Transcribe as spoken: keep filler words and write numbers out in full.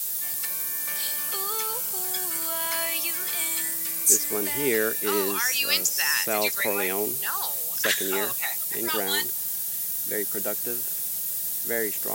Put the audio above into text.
This one here is oh, are you into uh, that? Sal Corleone, no. second year oh, okay. in ground. Very productive, very strong.